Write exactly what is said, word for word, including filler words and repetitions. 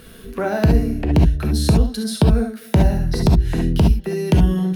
bright. Consultants work fast. Keep it on